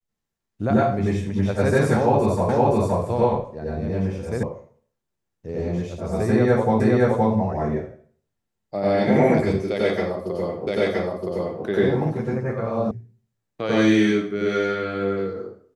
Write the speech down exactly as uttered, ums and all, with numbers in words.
لا مش مش اساسي خالص خالص على الفطار، يعني هي مش اساسي. هي مش اساسيه في وجبه في وجبه معينه. آه يعني ممكن تتاكل على الفطار، تتاكل على الفطار، اوكي. ممكن تتاكل اه. طيب آه،